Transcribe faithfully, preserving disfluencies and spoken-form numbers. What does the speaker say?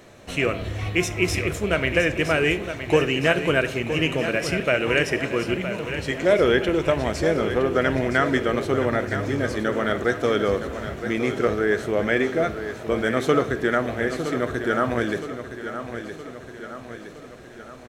Es, es, es fundamental el tema de coordinar con Argentina y con Brasil para lograr ese tipo de turismo. Sí, claro, de hecho lo estamos haciendo. Nosotros tenemos un ámbito no solo con Argentina, sino con el resto de los ministros de Sudamérica, donde no solo gestionamos eso, sino gestionamos el destino.